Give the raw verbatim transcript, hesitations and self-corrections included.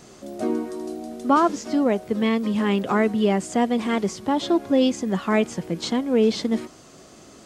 Bob Stewart, the man behind R B S seven, had a special place in the hearts of a generation of